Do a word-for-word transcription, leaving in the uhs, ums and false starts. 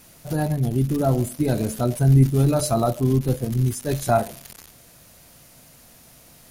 gizartearen egitura guztiak estaltzen dituela salatu dute feministek sarri.